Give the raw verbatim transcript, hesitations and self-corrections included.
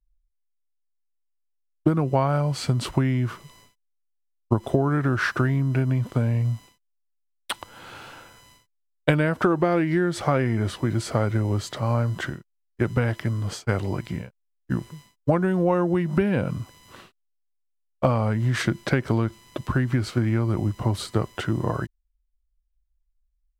Been a while since we've recorded or streamed anything. And after about a year's hiatus, we decided it was time to get back in the saddle again. You're wondering where we've been? Uh, you should take a look at the previous video that we posted up to our